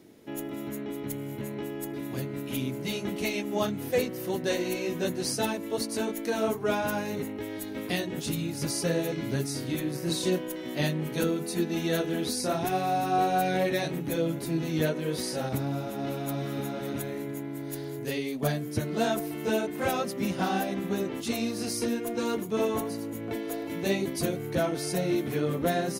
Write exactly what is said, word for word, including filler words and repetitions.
When evening came one fateful day, the disciples took a ride, and Jesus said, let's use the ship and go to the other side, and go to the other side. They went and left the crowds behind with Jesus in the boat. They took our Savior as